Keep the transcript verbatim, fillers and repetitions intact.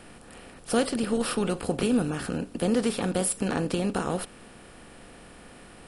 Sollte die Hochschule Probleme machen, wende dich am besten an den Beauftragten